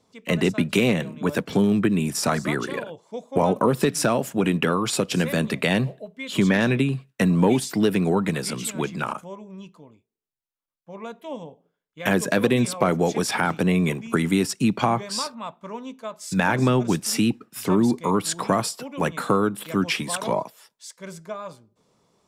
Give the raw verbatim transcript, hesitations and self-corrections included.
And it began with a plume beneath Siberia. While Earth itself would endure such an event again, humanity and most living organisms would not. As evidenced by what was happening in previous epochs, magma would seep through Earth's crust like curds through cheesecloth.